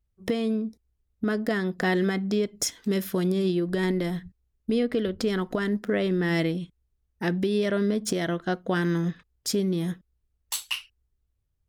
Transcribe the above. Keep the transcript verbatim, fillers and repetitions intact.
Piny ma gang kal madit me pwonnye i Uganda miyo ki lutino kwan praimari abiro me cito ka kwano cinia.